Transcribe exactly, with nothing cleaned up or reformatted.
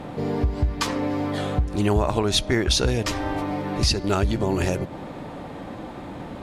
You know what Holy Spirit said? He said, no, you've only had